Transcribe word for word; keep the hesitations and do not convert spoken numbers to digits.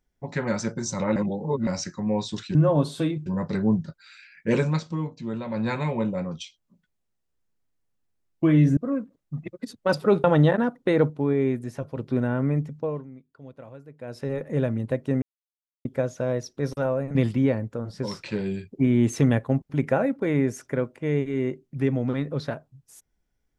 Como que me hace pensar algo o me hace como surgir No, soy, una pregunta. ¿Eres más productivo en la mañana o en la noche? pues, pro- digo que soy más productiva mañana, pero pues desafortunadamente por mi- como trabajo desde casa, el ambiente aquí en mi casa es pesado en el día, entonces Ok, y se me ha complicado y pues creo que de momento, o sea,